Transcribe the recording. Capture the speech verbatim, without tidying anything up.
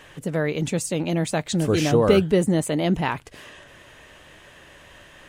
It's a very interesting intersection of, For you know, sure. big business and impact.